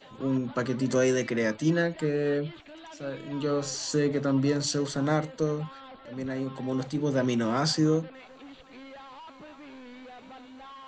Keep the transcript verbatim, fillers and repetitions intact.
un paquetito ahí de creatina que o sea, yo sé que también se usan harto. También hay como unos tipos de aminoácidos.